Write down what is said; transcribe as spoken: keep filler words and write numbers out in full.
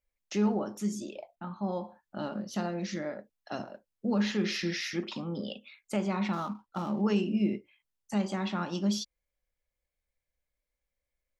只有我自己，然后呃，相当于是呃卧室是十平米，再加上呃卫浴，再加上一个